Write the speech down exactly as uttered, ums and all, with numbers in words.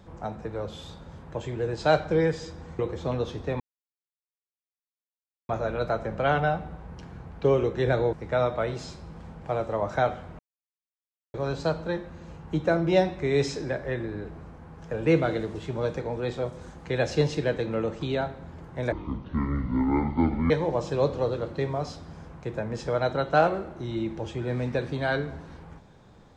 ante los posibles desastres, lo que son los sistemas de alerta temprana, todo lo que es la de cada país para trabajar los desastres, y también que es la, el, el lema que le pusimos a este congreso, que es la ciencia y la tecnología en la riesgo, va a ser otro de los temas que también se van a tratar, y posiblemente al final